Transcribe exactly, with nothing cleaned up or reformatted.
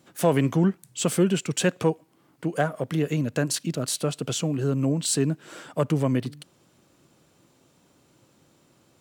For at vinde guld, så føltes du tæt på. Du er og bliver en af dansk idræts største personligheder nogensinde, og du var med dit